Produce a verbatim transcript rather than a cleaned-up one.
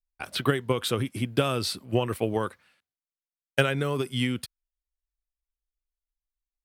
It's a great book. So he, he does wonderful work. And I know that you